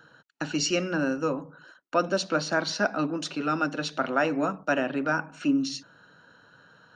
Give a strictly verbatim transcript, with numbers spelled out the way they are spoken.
Eficient nedador, pot desplaçar-se alguns quilòmetres per l'aigua per arribar fins